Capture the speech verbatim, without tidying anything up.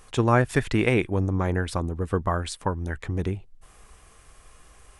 July fifty-eight when the miners on the river bars formed their committee.